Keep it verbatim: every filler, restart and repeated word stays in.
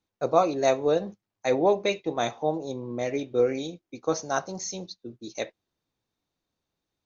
About eleven, I walked back to my home in Marybury because nothing seemed to be happening.